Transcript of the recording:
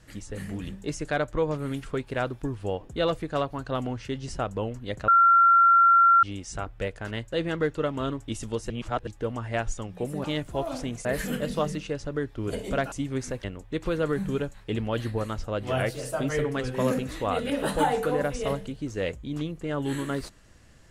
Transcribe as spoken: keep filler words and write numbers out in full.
Isso é bullying. Esse cara provavelmente foi criado por vó. E ela fica lá com aquela mão cheia de sabão e aquela de sapeca, né? Daí vem a abertura, mano. E se você de fato ter uma reação como quem é fotossensível, é só assistir essa abertura. Pra possível isso aqui. Depois da abertura, ele mó de boa na sala de artes, pensa numa escola abençoada. Pode escolher a sala que quiser. E nem tem aluno na escola.